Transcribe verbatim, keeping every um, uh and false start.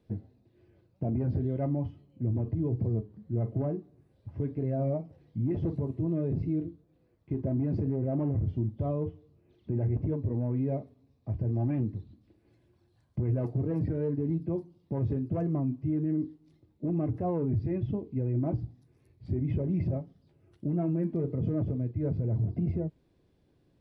También celebramos los motivos por lo, lo cual fue creada, y es oportuno decir que también celebramos los resultados de la gestión promovida hasta el momento, pues la ocurrencia del delito porcentual mantiene un marcado descenso y además se visualiza un aumento de personas sometidas a la justicia